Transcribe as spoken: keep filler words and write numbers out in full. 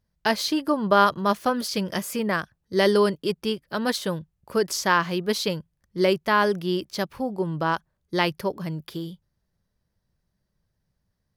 ꯑꯁꯤꯒꯨꯝꯕ ꯃꯐꯝꯁꯤꯡ ꯑꯁꯤꯅ ꯂꯂꯣꯟ ꯏꯇꯤꯛ ꯑꯃꯁꯨꯡ ꯈꯨꯠ ꯁꯥ ꯍꯩꯕꯁꯤꯡ ꯂꯩꯇꯥꯜꯒꯤ ꯆꯐꯨꯒꯨꯝꯕ ꯂꯥꯏꯊꯣꯛꯍꯟꯈꯤ꯫